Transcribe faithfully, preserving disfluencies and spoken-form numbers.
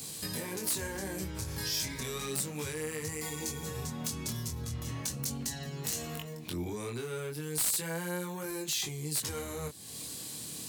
and in turn she goes away to wonder this time when she's gone.